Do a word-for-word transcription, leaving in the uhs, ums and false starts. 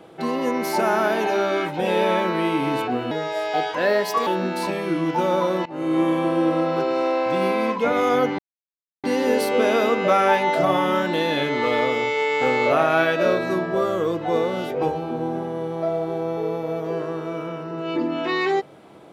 Inside of Mary's womb, it burst into the room. The dark dispelled by incarnate love, the light of the world was born.